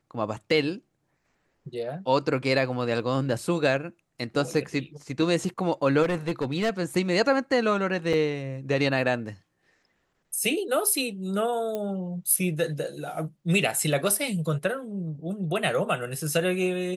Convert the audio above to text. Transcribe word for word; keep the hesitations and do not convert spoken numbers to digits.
como a pastel, Ya. otro que era como de algodón de azúcar. Uy, Entonces, qué si, rico. si tú me decís como olores de comida, pensé inmediatamente en los olores de, de Ariana Grande. Sí, no, sí, no, sí, da- da- la- mira, si la cosa es encontrar un, un buen aroma, no es necesario que